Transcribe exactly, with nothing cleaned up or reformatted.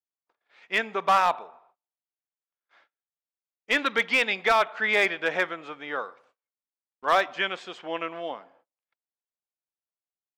in the Bible. In the beginning, God created the heavens and the earth. Right? Genesis one and one.